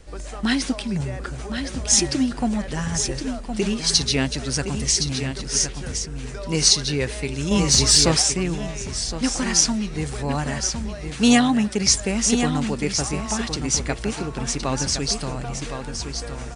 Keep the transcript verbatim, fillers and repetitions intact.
Mais do que nunca, sinto-me incomodada, sinto-me triste diante dos acontecimentos. Neste dia feliz e só seu, meu coração me devora, minha alma entristece por não poder fazer parte desse capítulo principal da sua história.